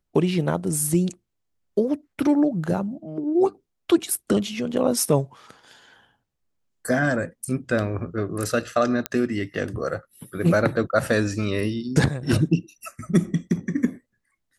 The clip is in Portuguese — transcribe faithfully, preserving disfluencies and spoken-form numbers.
originadas em outro lugar muito distante de onde elas estão. Cara, então, eu vou só te falar minha teoria aqui agora. Hum, Prepara teu cafezinho aí.